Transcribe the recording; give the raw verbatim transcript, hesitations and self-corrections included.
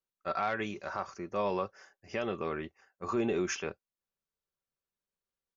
a Airí, a Theachtaí Dála, a Cheanadóirí, a Dhaoine Uaisle